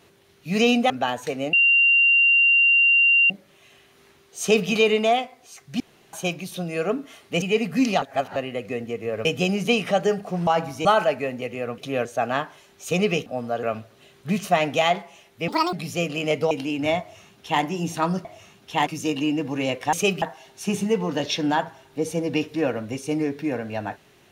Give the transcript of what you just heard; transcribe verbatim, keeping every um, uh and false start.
Yüreğinden ben senin. Sevgilerine bir sevgi sunuyorum ve ileri gül yapraklarıyla gönderiyorum. Ve denizde yıkadığım kumbağa güzellerle gönderiyorum diyor sana. Seni bekliyorum onlarım. Lütfen gel ve buranın güzelliğine, doğalliğine, kendi insanlık, kendi güzelliğini buraya kat. Sevgi sesini burada çınlat ve seni bekliyorum ve seni öpüyorum yanak.